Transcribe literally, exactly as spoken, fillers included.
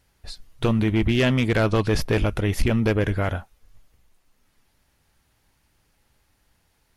donde vivía emigrado desde la traición de Vergara.